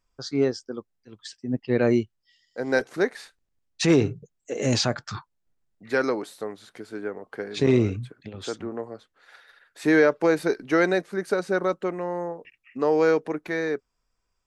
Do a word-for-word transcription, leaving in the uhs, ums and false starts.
Así es, de lo, de lo que se tiene que ver ahí. ¿En Netflix? Sí, e- exacto. Yellowstone es que se llama, ok, lo voy a Sí, echar- los, echarle un ojazo. Sí, vea, pues eh, yo en Netflix hace rato no, no veo porque